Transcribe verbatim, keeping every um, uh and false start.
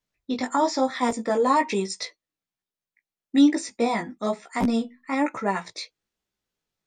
It also has the largest wingspan of any aircraft.